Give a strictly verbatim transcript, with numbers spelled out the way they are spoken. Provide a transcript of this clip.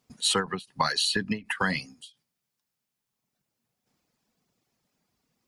Serviced by Sydney Trains.